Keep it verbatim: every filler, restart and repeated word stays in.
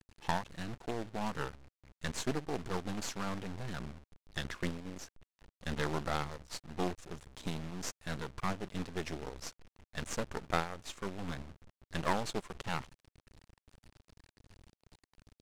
hot and cold water, and suitable buildings surrounding them, and trees, and there were baths, both of the kings and of private individuals, and separate baths for women, and also for cattle.